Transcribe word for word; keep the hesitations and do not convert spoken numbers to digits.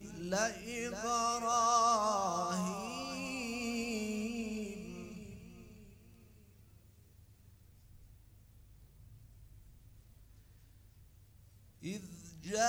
لإبراهيم إذ جاء